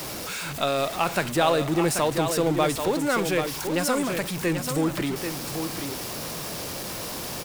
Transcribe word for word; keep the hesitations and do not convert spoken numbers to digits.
a tak ďalej. Budeme sa o tom celom baviť. Povedz nám, že mňa zaujíma taký ten tvoj príbeh.